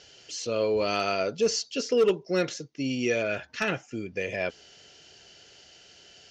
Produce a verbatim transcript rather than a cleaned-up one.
So uh, just just a little glimpse at the uh, kind of food they have.